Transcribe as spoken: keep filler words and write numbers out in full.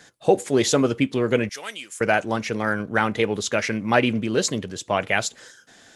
hopefully some of the people who are going to join you for that Lunch and Learn roundtable discussion might even be listening to this podcast.